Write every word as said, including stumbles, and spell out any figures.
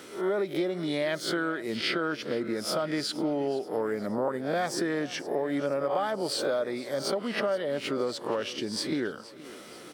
really getting the answer in church, maybe in Sunday school or in a morning message or even in a Bible study. And so we try to answer those questions here.